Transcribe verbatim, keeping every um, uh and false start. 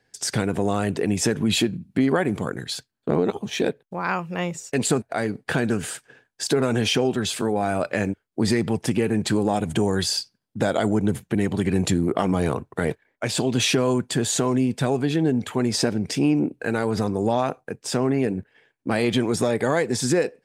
it's kind of aligned. And he said, we should be writing partners. So I went, oh, shit. Wow, nice. And so I kind of stood on his shoulders for a while and was able to get into a lot of doors that I wouldn't have been able to get into on my own, right? I sold a show to Sony Television in twenty seventeen, and I was on the lot at Sony, and my agent was like, all right, this is it.